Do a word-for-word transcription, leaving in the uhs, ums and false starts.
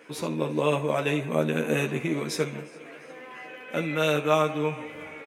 صلى الله عليه وعلى آله وسلم. أما بعد،